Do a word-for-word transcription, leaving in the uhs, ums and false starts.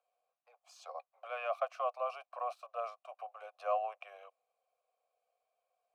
И все. Бля, я хочу отложить просто даже тупо, блядь, диалоги